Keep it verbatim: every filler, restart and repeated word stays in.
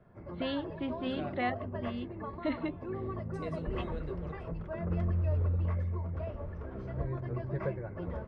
Sí, sí, sí, creo que sí. Sí, es un muy buen deporte.